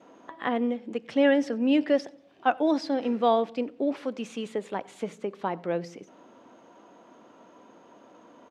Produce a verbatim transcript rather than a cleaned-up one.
and the clearance of mucus are also involved in awful diseases like cystic fibrosis.